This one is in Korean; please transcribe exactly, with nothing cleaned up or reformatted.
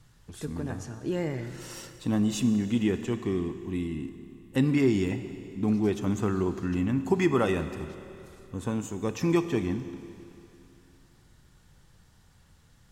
듣고 나서. 예. 지난 이십육 일이었죠. 그 우리 엔비에이의 농구의 전설로 불리는 코비 브라이언트 선수가 충격적인